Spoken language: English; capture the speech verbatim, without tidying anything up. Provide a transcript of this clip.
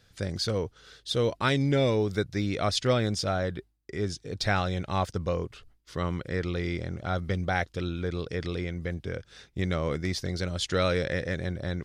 thing. So, so I know that the Australian side is Italian off the boat from Italy, and I've been back to Little Italy and been to, you know, these things in Australia, and and, and